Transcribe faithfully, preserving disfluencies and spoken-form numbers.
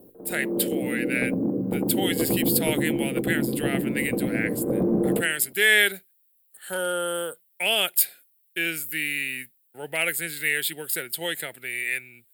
type toy that the toy just keeps talking while the parents are driving and they get into an accident. Her parents are dead. Her aunt is the robotics engineer. She works at a toy company, and